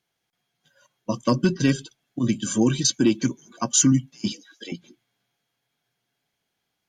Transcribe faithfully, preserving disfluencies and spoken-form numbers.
Wat dat betreft kon ik de vorige spreker ook absoluut tegenspreken.